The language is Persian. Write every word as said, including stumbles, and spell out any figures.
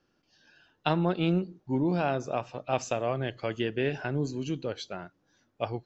اما این گروه از افسران کاگب هنوز وجود داشتند و